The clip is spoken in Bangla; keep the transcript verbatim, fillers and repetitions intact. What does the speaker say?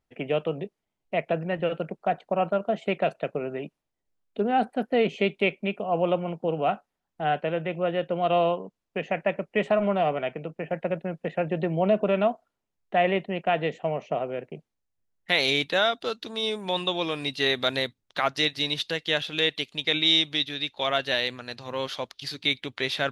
কি, যত একটা দিনে যতটুকু কাজ করা দরকার সেই কাজটা করে দেই। তুমি আস্তে আস্তে সেই টেকনিক অবলম্বন করবা, তাহলে দেখবা যে তোমারও প্রেশারটাকে প্রেশার মনে হবে না, কিন্তু প্রেশারটাকে তুমি প্রেশার যদি মনে করে নাও তাইলে তুমি কাজের সমস্যা হবে আর কি। হ্যাঁ, এইটা তো তুমি মন্দ বলনি যে মানে কাজের জিনিসটা কি আসলে টেকনিক্যালি যদি করা যায়, মানে ধরো সবকিছুকে একটু প্রেসার